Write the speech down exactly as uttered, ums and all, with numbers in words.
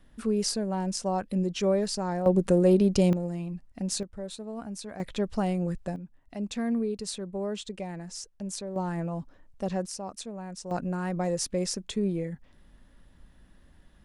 We Sir Lancelot in the joyous isle with the Lady Dame Elaine, and Sir Percival and Sir Ector playing with them, and turn we to Sir Bors de Ganis and Sir Lionel, that had sought Sir Lancelot nigh by the space of two year.